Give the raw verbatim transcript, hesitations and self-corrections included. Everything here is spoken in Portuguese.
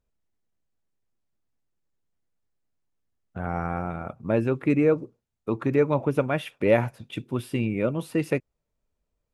Ah, mas eu queria, eu queria alguma coisa mais perto. Tipo assim, eu não sei se é